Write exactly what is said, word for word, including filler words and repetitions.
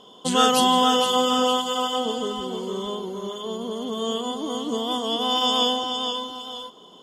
مرا